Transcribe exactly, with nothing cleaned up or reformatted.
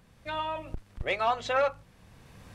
Ring on. Ring on, sir.